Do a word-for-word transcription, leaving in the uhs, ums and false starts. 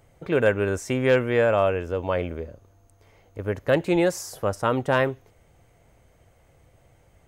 conclude that it is a severe wear or it is a mild wear. If it continues for some time,